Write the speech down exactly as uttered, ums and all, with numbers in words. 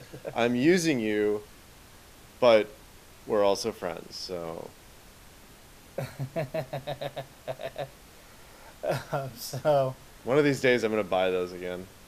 I'm using you, but we're also friends, so. um, so. One of these days I'm going to buy those again.